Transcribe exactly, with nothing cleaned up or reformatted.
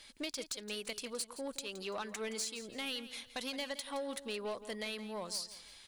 admitted to me that he was courting you under an assumed name, but he never told me what the name was.